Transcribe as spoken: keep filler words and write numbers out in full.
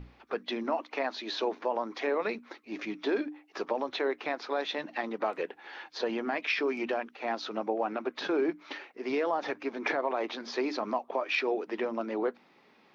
But do not cancel yourself voluntarily. If you do, it's a voluntary cancellation and you're buggered. So you make sure you don't cancel, number one. Number two, the airlines have given travel agencies, I'm not quite sure what they're doing on their website,